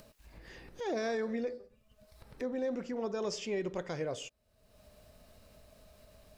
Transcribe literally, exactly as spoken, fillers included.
É, eu me, le... eu me lembro que uma delas tinha ido pra carreira solo.